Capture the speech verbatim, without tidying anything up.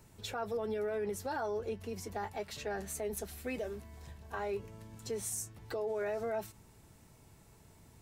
Travel on your own as well, it gives you that extra sense of freedom. I just go wherever I